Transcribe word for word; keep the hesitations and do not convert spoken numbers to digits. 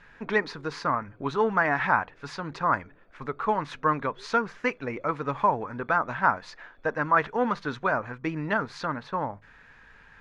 A glimpse of the sun was all Maya had for some time, for the corn sprung up so thickly over the hole and about the house that there might almost as well have been no sun at all.